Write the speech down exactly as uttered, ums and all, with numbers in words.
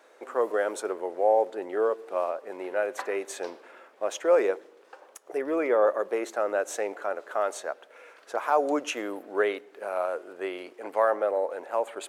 Programs that have evolved in Europe, uh, in the United States, and Australia, they really are, are based on that same kind of concept. So how would you rate uh, the environmental and health response